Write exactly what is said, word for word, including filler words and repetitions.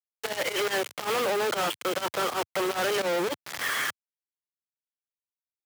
Ermənistanın onun qarşısında atan addımları nə olur?